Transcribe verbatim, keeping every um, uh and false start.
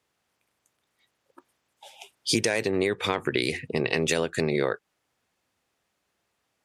He died in near poverty in Angelica, New York.